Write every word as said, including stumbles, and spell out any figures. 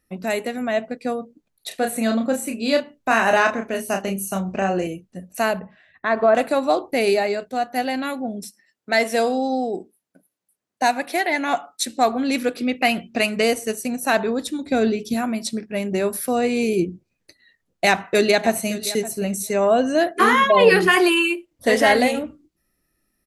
Então aí teve uma época que eu, tipo assim, eu não conseguia parar para prestar atenção para ler, sabe? Agora que eu voltei, aí eu tô até lendo alguns, mas eu tava querendo, tipo, algum livro que me pen- prendesse, assim, sabe? O último que eu li que realmente me prendeu foi é a- eu li A Paciente Silenciosa e Ai, eu já Bones. li, Você eu já já li. leu?